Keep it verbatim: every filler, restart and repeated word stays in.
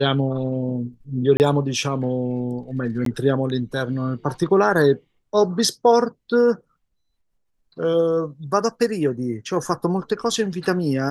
miglioriamo, diciamo, o meglio, entriamo all'interno nel particolare. Hobby sport, eh, vado a periodi, cioè ho fatto molte cose in vita mia